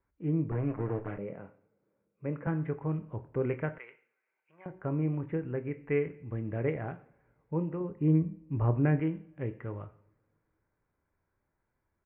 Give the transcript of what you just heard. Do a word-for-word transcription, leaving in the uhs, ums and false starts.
ᱤᱧ ᱵᱟᱹᱧ ᱜᱚᱲᱚ ᱫᱟᱲᱮᱭᱟᱜᱼᱟ, ᱢᱮᱱᱠᱷᱟᱱ ᱡᱚᱠᱷᱚᱱ ᱚᱠᱛᱚ ᱞᱮᱠᱟᱛᱮ ᱤᱧᱟᱹᱜ ᱠᱟᱹᱢᱤ ᱢᱩᱪᱟᱹᱫ ᱞᱟᱹᱜᱤᱫ ᱛᱮ ᱵᱟᱹᱧ ᱫᱟᱲᱮᱭᱟᱜᱼᱟ, ᱩᱱᱫᱚ ᱤᱧ ᱵᱷᱟᱵᱽᱱᱟ ᱜᱤᱧ ᱟᱹᱭᱠᱟᱹᱣᱟ᱾